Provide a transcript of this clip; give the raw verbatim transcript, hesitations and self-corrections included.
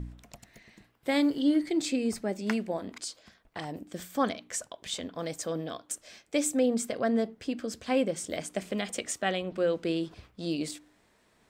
Then you can choose whether you want um, the phonics option on it or not. This means that when the pupils play this list, the phonetic spelling will be used